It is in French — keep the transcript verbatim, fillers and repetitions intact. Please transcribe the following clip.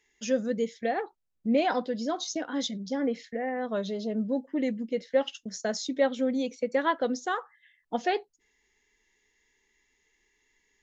Je veux des fleurs, mais en te disant, tu sais: «Ah j'aime bien les fleurs, heu, j'ai j'aime beaucoup les bouquets de fleurs, je trouve ça super joli» et cetera. Comme ça, en fait